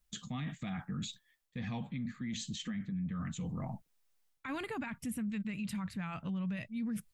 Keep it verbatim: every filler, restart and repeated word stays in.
client factors to help increase the strength and endurance overall. I want to go back to something that you talked about a little bit. You were